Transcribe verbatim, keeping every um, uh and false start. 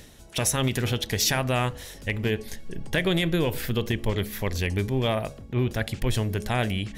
czasami troszeczkę siada, jakby tego nie było do tej pory w Fordzie, jakby była, był taki poziom detali